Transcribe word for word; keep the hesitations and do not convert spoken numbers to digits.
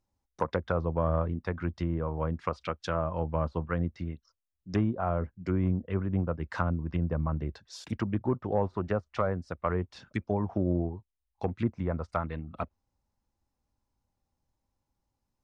protectors of our integrity, of our infrastructure, of our sovereignty. They are doing everything that they can within their mandate. It would be good to also just try and separate people who completely understand and